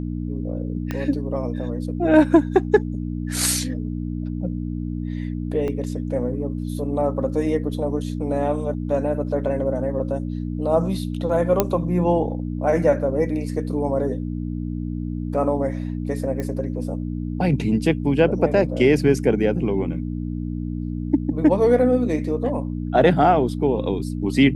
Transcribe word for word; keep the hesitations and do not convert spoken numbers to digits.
बहुत ही बुरा हाल था भाई सब। क्या ही कर सकते हैं भाई, अब सुनना पड़ता ही है कुछ ना कुछ नया रहना है, मतलब ट्रेंड में रहना ही पड़ता है। ना भी ट्राई करो तब भी वो आ ही जाता है भाई, रील्स के थ्रू हमारे कानों में कैसे ना कैसे तरीके से। भाई ढिंचैक पूजा पे करना ही पता है पड़ता है। केस वेस कर दिया था लोगों ने। बिग बॉस वगैरह में भी गई थी वो तो। अरे हाँ, उसको उस, उसी